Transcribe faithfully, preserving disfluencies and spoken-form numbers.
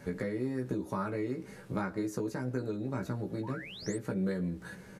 cái từ khóa đấy và cái số trang tương ứng vào trong một index. Cái phần mềm